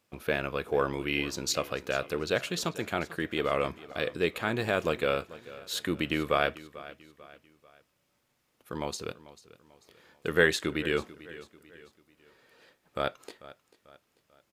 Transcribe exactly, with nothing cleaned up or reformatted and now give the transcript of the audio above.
fan of like horror movies and stuff like that, there was actually something kind of creepy about them. I, they kind of had like a Scooby-Doo vibe for most of it. They're very Scooby-Doo. But